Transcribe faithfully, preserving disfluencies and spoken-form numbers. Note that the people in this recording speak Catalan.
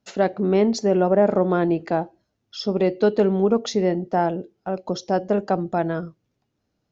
fragments de l'obra romànica, sobretot el mur occidental, al costat del campanar.